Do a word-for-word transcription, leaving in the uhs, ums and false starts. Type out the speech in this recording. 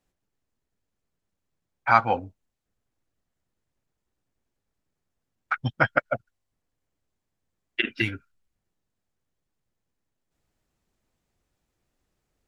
ครับผมจริง